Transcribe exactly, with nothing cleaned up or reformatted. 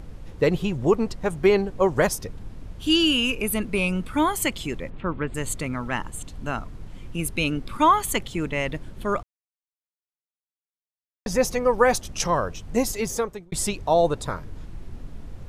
then he wouldn't have been arrested. He isn't being prosecuted for resisting arrest, though. He's being prosecuted for resisting arrest charge. This is something we see all the time.